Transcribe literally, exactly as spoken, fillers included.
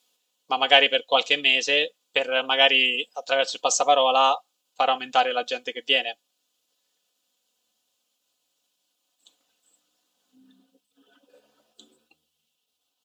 ma magari per qualche mese, per magari attraverso il passaparola far aumentare la gente che viene.